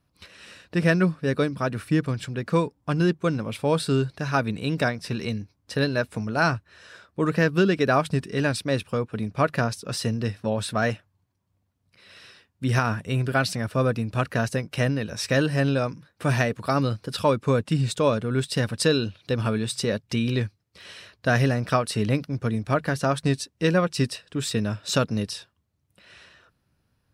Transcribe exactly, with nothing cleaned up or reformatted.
Det kan du ved at gå ind på radio fire punktum d k, og nede i bunden af vores forside, der har vi en indgang til en Talentlab-formular, hvor du kan vedlægge et afsnit eller en smagsprøve på din podcast og sende det vores vej. Vi har ingen begrænsninger for, hvad din podcast den kan eller skal handle om, for her i programmet, der tror vi på, at de historier, du har lyst til at fortælle, dem har vi lyst til at dele. Der er heller en krav til længden på din podcast-afsnit, eller hvor tit du sender sådan et.